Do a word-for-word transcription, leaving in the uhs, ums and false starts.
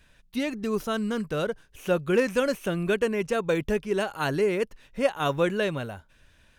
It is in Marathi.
कित्येक दिवसांनंतर सगळेजण संघटनेच्या बैठकीला आलेयत हे आवडलंय मला.